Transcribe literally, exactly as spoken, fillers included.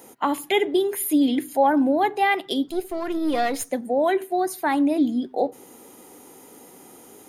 After being sealed for more than eighty-four years, the vault was finally opened.